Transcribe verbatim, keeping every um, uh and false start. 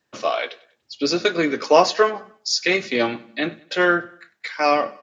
specifically the claustrum, scaphium, intercar